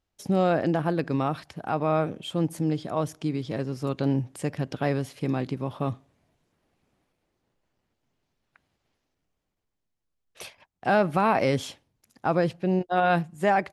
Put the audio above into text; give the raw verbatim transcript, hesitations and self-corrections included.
Es nur in der Halle gemacht, aber schon ziemlich ausgiebig, also so dann circa drei bis viermal die Woche. Äh, war ich. Aber ich bin äh, sehr aktiv.